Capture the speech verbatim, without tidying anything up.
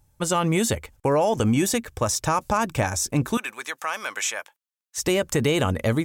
Amazon Music for all the music plus top podcasts included with your Prime membership. Stay up to date on everything